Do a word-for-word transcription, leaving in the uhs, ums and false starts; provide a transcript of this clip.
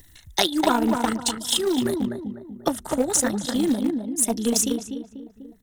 You are in fact human. Of course I'm human, said Lucy.